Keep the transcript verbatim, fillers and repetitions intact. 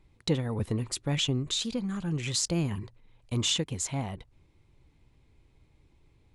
at her with an expression she did not understand and shook his head.